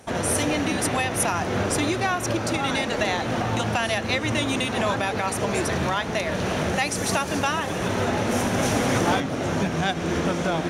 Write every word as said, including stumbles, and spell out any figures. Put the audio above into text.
The Singing News website. So you guys keep tuning into that. You'll find out everything you need to know about gospel music right there. Thanks for stopping by.